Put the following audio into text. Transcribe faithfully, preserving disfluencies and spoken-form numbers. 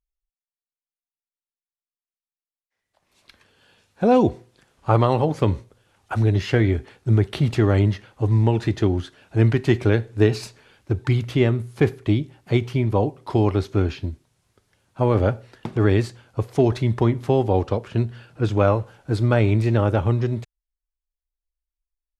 Hello, I'm Al Holtham. I'm going to show you the Makita range of multi-tools, and in particular this, the B T M fifty eighteen volt cordless version. However, there is a fourteen point four volt option as well as mains in either one hundred